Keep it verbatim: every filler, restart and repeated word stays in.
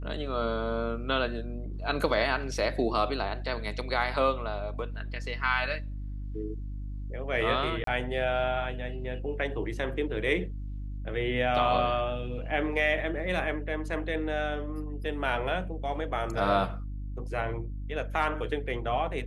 đó, nhưng mà nên là anh có vẻ anh sẽ phù hợp với lại Anh Trai Vượt Ngàn Chông Gai hơn là bên Anh Trai C hai đấy. Ừ. Nếu vậy đó. Thì anh, anh anh cũng tranh thủ đi xem phim thử đi. Tại vì uh, em nghe em ấy là em em xem trên uh, trên mạng á, cũng có mấy bạn uh, à. thuộc rằng ý là fan của chương trình đó thì